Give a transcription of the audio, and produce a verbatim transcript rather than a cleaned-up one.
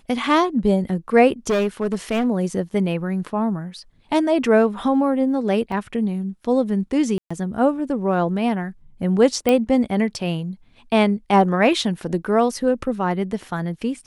It had been a great day for the families of the neighboring farmers, and they drove homeward in the late afternoon full of enthusiasm over the royal manner in which they'd been entertained, and admiration for the girls who had provided the fun and feasting.